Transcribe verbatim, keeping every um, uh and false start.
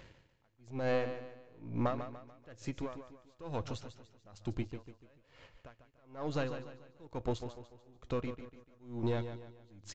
Ak by sme mali pýtať situáciu z toho, čo sa zastupiteľ, tak tam naozaj len niekoľko poslancov, ktorí predstavujú nejakú pozíciu.